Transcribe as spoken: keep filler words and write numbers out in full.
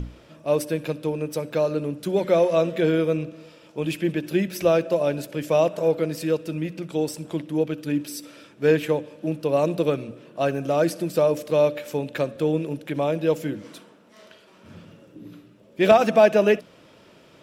aus den Kantonen Sankt Gallen und Thurgau angehören und ich bin Betriebsleiter eines privat organisierten mittelgroßen Kulturbetriebs, welcher unter anderem einen Leistungsauftrag von Kanton und Gemeinde erfüllt. Gerade bei der letzten